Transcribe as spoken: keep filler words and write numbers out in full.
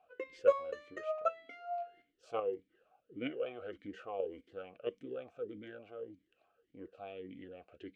So that way you have control. You can up the length of the banjo, you play, you know, particular